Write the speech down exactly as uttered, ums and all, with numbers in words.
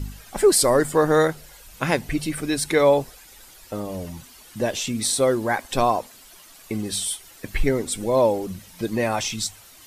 I feel sorry for her. I have pity for this girl, um, that she's so wrapped up in this appearance world that now she's